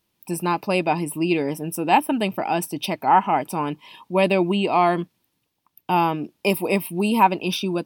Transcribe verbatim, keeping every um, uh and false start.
does not play about his leaders. And so that's something for us to check our hearts on, whether we are, um, if if we have an issue with